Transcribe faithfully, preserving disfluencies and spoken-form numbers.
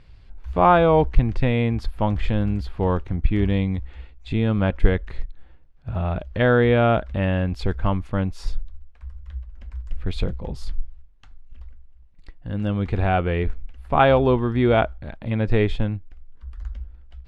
file contains functions for computing geometric uh, area and circumference for circles. And then we could have a file overview annotation.